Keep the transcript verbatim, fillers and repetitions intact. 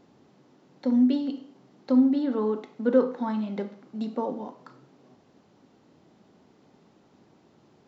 Thong Bee Thong Bee Road Bedok Point and Depot Walk